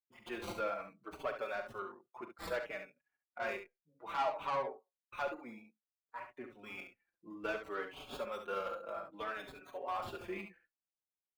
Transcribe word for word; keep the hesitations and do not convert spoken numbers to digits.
you just um, reflect on that for a quick second. I how how how do we actively leverage some of the uh, learnings in philosophy